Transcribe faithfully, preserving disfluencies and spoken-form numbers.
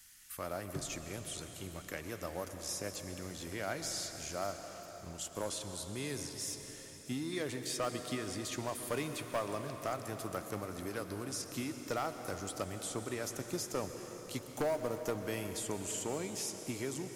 fará investimentos aqui em Vacaria da ordem de sete milhões de reais já nos próximos meses. E a gente sabe que existe uma frente parlamentar dentro da Câmara de Vereadores que trata justamente sobre esta questão, que cobra também soluções e resultados.